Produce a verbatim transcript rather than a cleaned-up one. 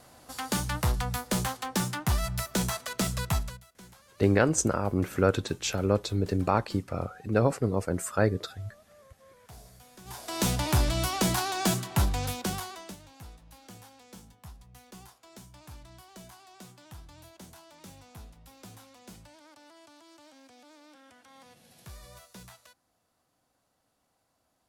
Den ganzen Abend flirtete Charlotte mit dem Barkeeper in der Hoffnung auf ein Freigetränk.